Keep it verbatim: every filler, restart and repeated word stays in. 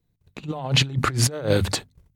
largely preserved.